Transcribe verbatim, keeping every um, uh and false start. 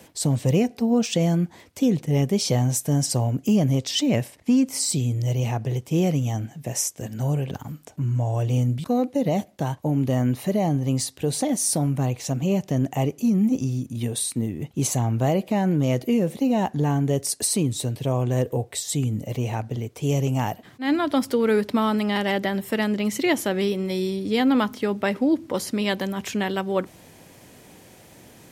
som för ett år sedan tillträdde tjänsten som enhetschef vid synrehabiliteringen Västernorrland. Malin ska berätta om den förändringsprocess som verksamheten är inne i just nu i samverkan med övriga landets syncentraler och synrehabiliteringar. En av de stora utmaningarna är den förändringsresa vi är inne i genom att jobba ihop oss med den nationella vård.